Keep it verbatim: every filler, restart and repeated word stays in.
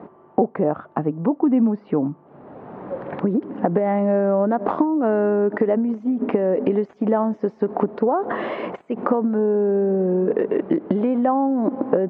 au cœur, avec beaucoup d'émotion. Oui, eh ben, euh, on apprend euh, que la musique et le silence se côtoient. C'est comme euh, l'élan euh,